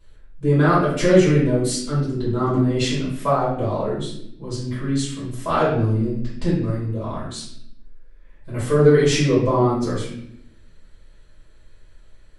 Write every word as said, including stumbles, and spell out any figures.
The amount of Treasury notes under the denomination of five dollars was increased from five million dollars to ten million dollars, and a further issue of bonds are